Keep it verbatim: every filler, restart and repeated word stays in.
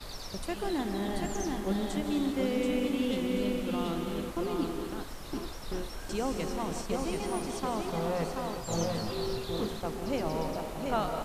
최근에는, 최근에는 원주민들이 있는 그런 그 커뮤니티나 그 지역에서 재생에너지 사업을 하고 있다고 해요. 그러니까